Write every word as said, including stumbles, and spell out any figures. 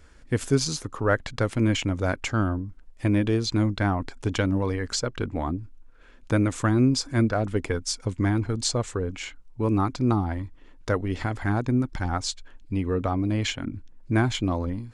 If this is the correct definition of that term, and it is no doubt the generally accepted one, then the friends and advocates of manhood suffrage will not deny that we have had in the past Negro domination, nationally